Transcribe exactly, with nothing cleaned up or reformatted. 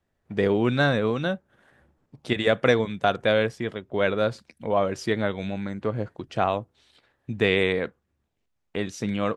De una, de una. Quería preguntarte a ver si recuerdas o a ver si en algún momento has escuchado de el señor